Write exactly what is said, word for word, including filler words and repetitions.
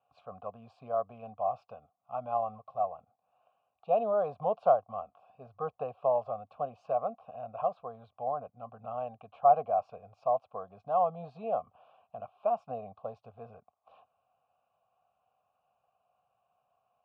From W C R B in Boston, I'm Alan McClellan. January is Mozart month. His birthday falls on the twenty-seventh, and the house where he was born at number nine Getreidegasse in Salzburg is now a museum and a fascinating place to visit.